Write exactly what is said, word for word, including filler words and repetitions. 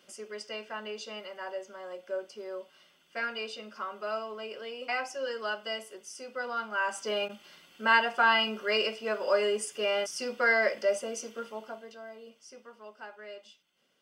Superstay foundation, and that is my like go-to foundation combo lately. I absolutely love this. It's super long lasting, mattifying, great if you have oily skin. Super, did I say super full coverage already? Super full coverage.